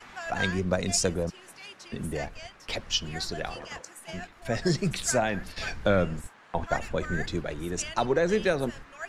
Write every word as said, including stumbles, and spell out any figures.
eingeben bei Instagram. In der Caption müsste der auch verlinkt sein. Ähm, auch da freue ich mich natürlich über jedes Abo. Da seht ihr so ein